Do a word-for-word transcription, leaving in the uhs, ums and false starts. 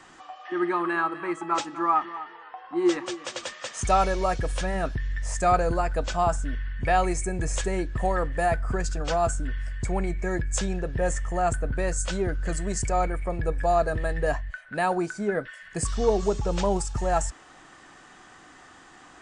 Here we go now, the bass about to drop. Yeah. Started like a fam, started like a posse. Bally's in the state, quarterback Christian Rossi. twenty thirteen, the best class, the best year, cause we started from the bottom and uh, now we here. The school with the most class.